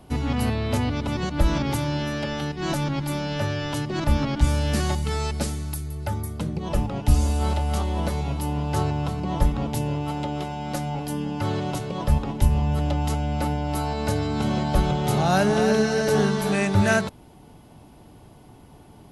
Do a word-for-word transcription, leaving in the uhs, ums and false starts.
المنة